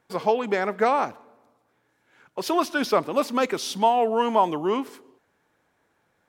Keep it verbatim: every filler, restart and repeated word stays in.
He's a holy man of God. So let's do something. Let's make a small room on the roof.